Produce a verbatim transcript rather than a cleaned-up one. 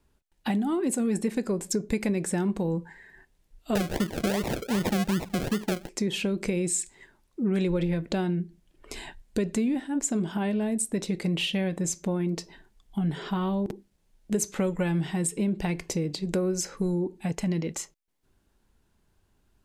I know it's always difficult to pick an example of the project or something specific to showcase really what you have done. But do you have some highlights that you can share at this point on how this program has impacted those who attended it?